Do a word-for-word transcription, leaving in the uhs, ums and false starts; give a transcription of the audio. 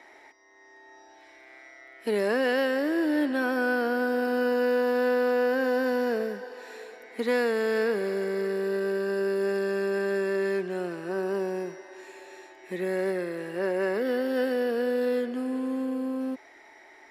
रना रना रनु।